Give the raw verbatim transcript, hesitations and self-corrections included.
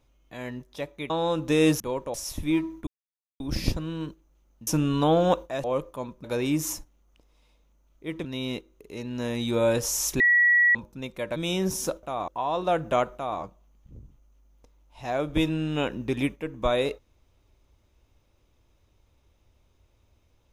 and check it. Now this dot of sweet tuition is known as all categories. It means in your company category means all the data have been deleted by